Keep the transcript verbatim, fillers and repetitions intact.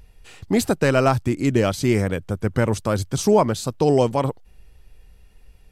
Mistä teillä lähti idea siihen, että te perustaisitte Suomessa tolloin var...